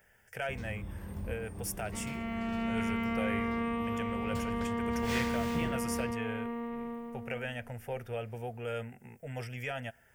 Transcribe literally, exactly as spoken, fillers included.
skrajnej postaci, że tutaj będziemy ulepszać właśnie tego człowieka, nie na zasadzie poprawiania komfortu albo w ogóle umożliwiania